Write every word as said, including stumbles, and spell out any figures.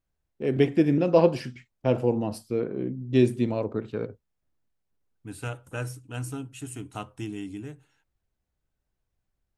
E, beklediğimden daha düşük performanstı e, gezdiğim Avrupa ülkeleri. Mesela ben ben sana bir şey söyleyeyim tatlı ile ilgili.